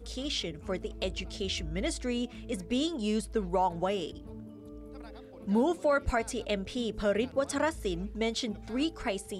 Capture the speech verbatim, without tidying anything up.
application for the Education Ministry is being used the wrong way. Move for Party M P Parit Wacharasind mentioned three crises